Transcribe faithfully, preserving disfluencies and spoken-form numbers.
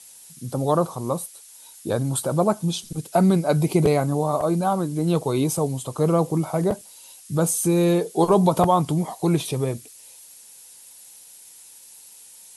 انت مجرد خلصت، يعني مستقبلك مش متأمن قد كده. يعني هو اي نعم الدنيا كويسة ومستقرة وكل حاجة، بس آه، اوروبا طبعا طموح كل الشباب.